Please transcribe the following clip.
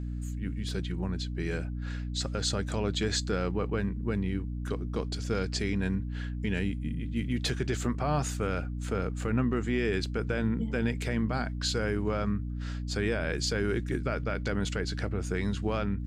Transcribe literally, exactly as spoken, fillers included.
you, you said you wanted to be a, a psychologist uh, when when you got got to thirteen, and you know you, you, you took a different path for, for, for a number of years, but then yeah. then it came back. So um, so yeah, so it, that that demonstrates a couple of things. One,